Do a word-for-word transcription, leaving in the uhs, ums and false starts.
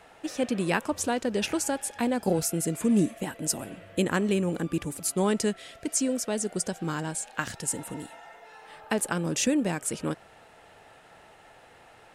Ich hätte die Jakobsleiter der Schlusssatz einer großen Sinfonie werden sollen. In Anlehnung an Beethovens neunte bzw. Gustav Mahlers achte Sinfonie. Als Arnold Schönberg sich